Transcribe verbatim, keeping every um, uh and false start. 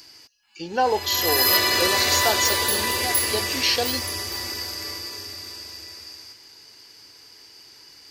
Il naloxone è una sostanza chimica che agisce all'interno